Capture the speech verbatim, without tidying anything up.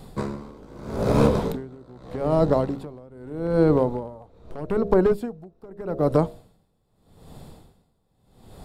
देखो क्या गाड़ी चला रहे रे बाबा। होटल पहले से बुक करके रखा था।